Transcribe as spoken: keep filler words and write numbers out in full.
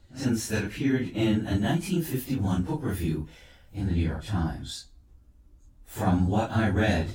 since that appeared in a nineteen fifty-one book review in the New York Times. From what I read